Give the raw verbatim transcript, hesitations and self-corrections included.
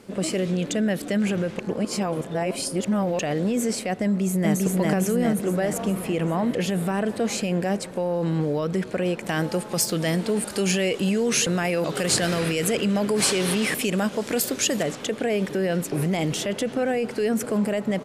Pośredniczymy w tym, żeby udział w ścieżną uczelni ze światem biznesu, biznes, pokazując biznes, lubelskim biznes. firmom, że warto sięgać po młodych projektantów, po studentów, którzy już mają określoną wiedzę i mogą się w ich firmach po prostu przydać, czy projektując wnętrze, czy projektując konkretne